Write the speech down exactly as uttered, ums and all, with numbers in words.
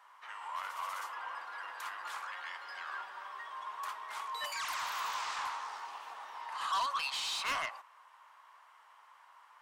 Holy shit!